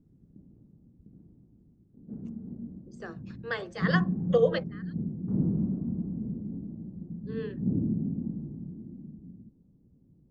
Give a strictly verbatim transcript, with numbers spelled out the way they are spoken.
Giời, mày chán lắm, đố mày chán lắm. Ừm.